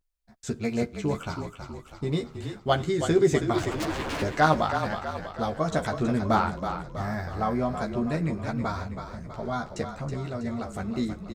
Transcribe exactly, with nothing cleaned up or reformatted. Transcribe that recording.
ศึกเล็กๆชั่วคราวทีนี้วันที่ซื้อไปสิบบาทเหลือเก้าบาทเราก็จะขาดทุนหนึ่งบาทเรายอมขาดทุนได้ หนึ่งพัน บาทเพราะว่าเจ็บเท่านี้เรายังหลับฝันดี